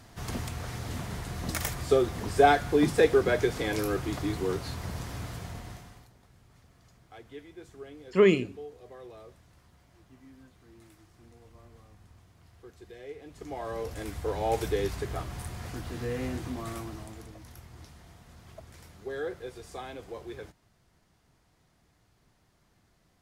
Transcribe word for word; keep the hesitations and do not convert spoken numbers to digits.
So, Zach, please take Rebecca's hand and repeat these words. I give you this ring as Three. a symbol of our love. I give you this ring as a symbol of our love. For today and tomorrow and for all the days to come. For today and tomorrow and all the days to come. Wear it as a sign of what we have